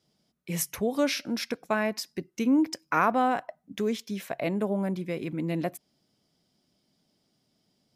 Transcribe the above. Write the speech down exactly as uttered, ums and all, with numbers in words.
historisch ein Stück weit bedingt, aber durch die Veränderungen, die wir eben in den letzten